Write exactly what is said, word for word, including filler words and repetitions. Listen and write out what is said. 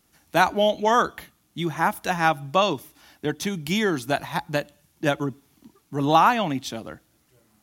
That won't work. You have to have both. They're two gears that ha- that that re- rely on each other.